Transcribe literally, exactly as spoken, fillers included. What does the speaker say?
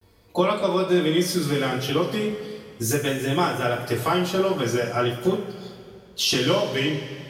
כל הכבוד ויניסיוס ולאנצ'לוטי, זה בנזמה, זה על הכתפיים שלו וזה אליפות שלו, ואם